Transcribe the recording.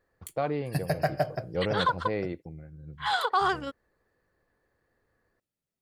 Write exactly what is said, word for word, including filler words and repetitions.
닭다리인 경우도 있거든요. 여름에 자세히 보면은 아 네. 그